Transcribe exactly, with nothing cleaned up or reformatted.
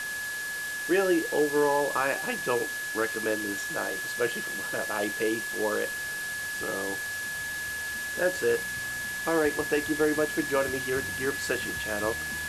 really, overall, I, I don't recommend this knife, especially for what I paid for it. So, that's it. Alright, well, thank you very much for joining me here at the Gear Obsession channel.